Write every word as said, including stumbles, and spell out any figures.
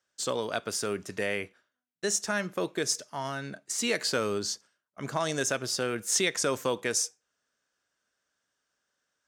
solo episode today, this time focused on C X Os. I'm calling this episode C X O Focus.